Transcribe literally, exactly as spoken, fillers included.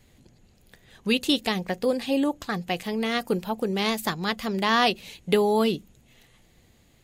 วิธีการกระตุ้นให้ลูกคลานไปข้างหน้าคุณพ่อคุณแม่สามารถทำได้โดย